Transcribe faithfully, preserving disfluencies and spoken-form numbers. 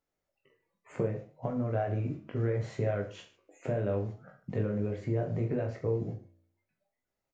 Fue Honorary Research Fellow de la Universidad de Glasgow.